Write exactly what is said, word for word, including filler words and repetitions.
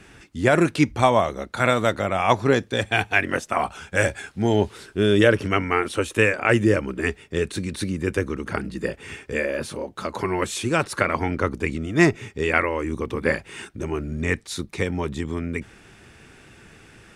やる気パワーが体から溢れてありましたわ。えー、もう、えー、やる気満々、そしてアイデアもね、えー、次々出てくる感じで、えー、そうか、このしがつから本格的にね、やろういうことで、でも寝つけも自分で